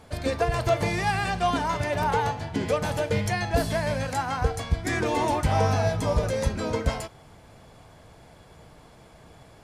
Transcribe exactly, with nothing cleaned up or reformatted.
Que te la estoy pidiendo, dámela. Yo no estoy mintiendo, es de verdad. Mi luna, amor, luna.